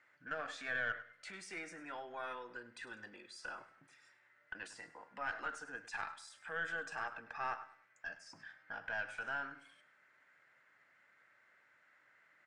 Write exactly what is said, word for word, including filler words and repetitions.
No, she had her two stays in the old world and two in the new, so understandable. But let's look at the tops. Persia, top, and pop. That's not bad for them.